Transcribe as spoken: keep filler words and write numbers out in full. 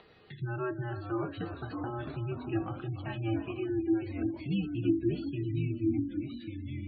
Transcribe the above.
Международное сообщество стало свидетелем окончания периода репрессий и репрессий в Ливии.